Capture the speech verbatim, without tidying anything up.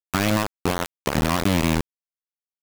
lying on the floor by not eating,